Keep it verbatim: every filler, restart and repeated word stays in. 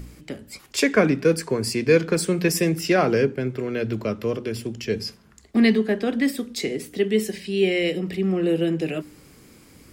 Ce calități consider că sunt esențiale pentru un educator de succes? Un educator de succes trebuie să fie, în primul rând,